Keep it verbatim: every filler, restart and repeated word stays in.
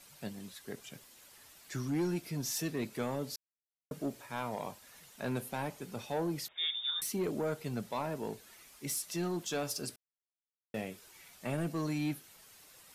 and in Scripture. To really consider God's power and the fact that the Holy Spirit we see at work in the Bible is still just as today. And I believe